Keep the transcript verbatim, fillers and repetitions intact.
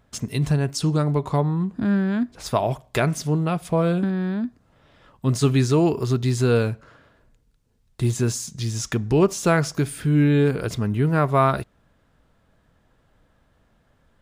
einen Internetzugang bekommen. Mhm. Das war auch ganz wundervoll. Mhm. Und sowieso so diese, dieses, dieses Geburtstagsgefühl, als man jünger war.